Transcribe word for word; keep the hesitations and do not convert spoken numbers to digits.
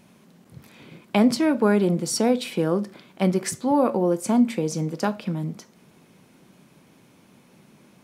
Enter a word in the search field and explore all its entries in the document.